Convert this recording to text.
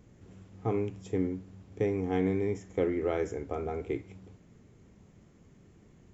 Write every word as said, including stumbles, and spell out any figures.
Hum Chim Peng hainanese curry rice and Pandan Cake